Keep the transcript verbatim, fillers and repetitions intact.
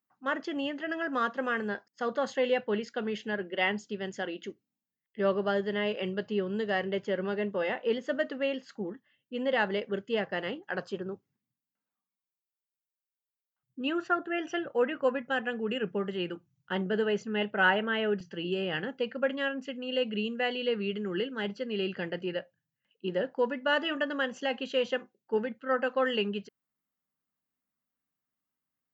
മറിച്ച് നിയന്ത്രണങ്ങൾ മാത്രമാണെന്ന് south Australia police commissioner grant Stevens അറിയിച്ചു. രോഗബാധിതനായ എൺപത്തിയൊന്നുകാരന്റെ ചെറുമകൻ പോയ എലിസബത്ത് വെയിൽ സ്കൂൾ ഇന്ന് രാവിലെ വൃത്തിയാക്കാനായി അടച്ചിരുന്നു. ന്യൂ സൗത്ത് വെയിൽസിൽ ഒരു കോവിഡ് മരണം കൂടി റിപ്പോർട്ട് ചെയ്തു. അൻപത് വയസ്സിനുമേൽ പ്രായമായ ഒരു സ്ത്രീയെയാണ് തെക്ക് പടിഞ്ഞാറൻ സിഡ്നിയിലെ ഗ്രീൻ വാലിയിലെ വീടിനുള്ളിൽ മരിച്ച നിലയിൽ കണ്ടെത്തിയത്. ഇത് കോവിഡ് ബാധയുണ്ടെന്ന് മനസ്സിലാക്കിയ ശേഷം കോവിഡ് പ്രോട്ടോകോൾ ലംഘിച്ച്